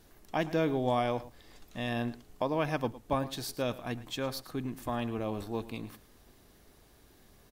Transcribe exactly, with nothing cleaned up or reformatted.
I dug a while, and although I have a bunch of stuff, I just couldn't find what I was looking for.